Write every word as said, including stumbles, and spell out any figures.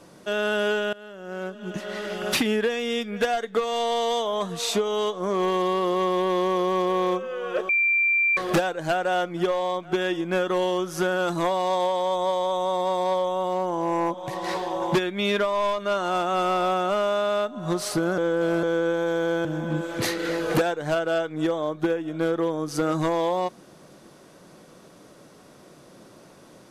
پیر این درگاه شد در حرم یا بین روزه ها بمیرانم حسین در حرم یا بین روزه ها